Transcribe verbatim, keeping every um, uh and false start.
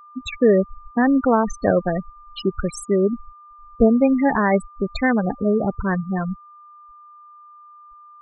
Truth unglossed over, she pursued, bending her eyes determinately upon him.